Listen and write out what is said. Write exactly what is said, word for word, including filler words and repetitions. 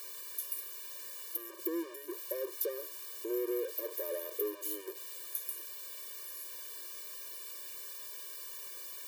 Chizi ọcha nwere akara ojii.